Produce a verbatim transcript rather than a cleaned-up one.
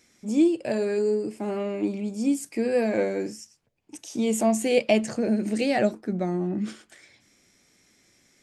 dit, euh, enfin, ils lui disent que euh, ce qui est censé être vrai, alors que ben